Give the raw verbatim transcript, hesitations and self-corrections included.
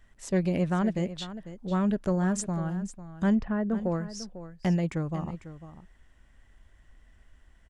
Sergei Ivanovich wound up the last line, untied the horse, and they drove off.